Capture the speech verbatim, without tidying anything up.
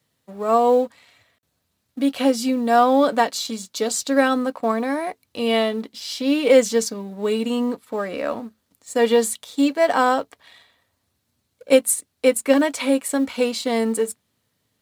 row because you know that she's just around the corner and she is just waiting for you. So just keep it up. It's it's gonna take some patience. It's